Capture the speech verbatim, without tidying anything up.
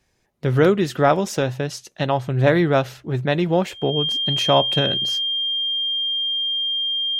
The road is gravel-surfaced and often very rough with many washboards and sharp turns.